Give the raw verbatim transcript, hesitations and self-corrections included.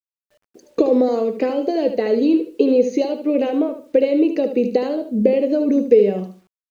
Com a alcalde de Tallinn inicià el programa Premi Capital Verda Europea.